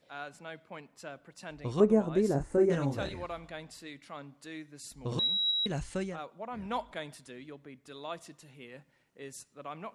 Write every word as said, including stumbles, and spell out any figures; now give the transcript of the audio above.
Regardez la feuille à l'envers. Regardez la feuille à l'envers.